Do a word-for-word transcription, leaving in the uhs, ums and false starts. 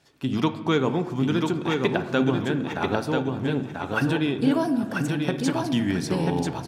유럽 국가에 가보면 그분들은 좀 햇빛 낮다고 하면 나가서 하면 나가 완전히 일광욕 완전히 햇빛을 받기 위해서 햇빛을 받